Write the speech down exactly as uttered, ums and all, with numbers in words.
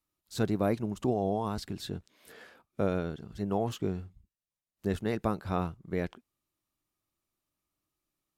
Så det var ikke nogen stor overraskelse. Øh, den norske Nationalbank har været